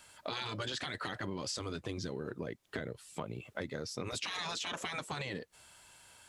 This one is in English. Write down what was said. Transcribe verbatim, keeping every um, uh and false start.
Uh, but just kind of crack up about some of the things that were like kind of funny, I guess. And let's try let's try to find the funny in it.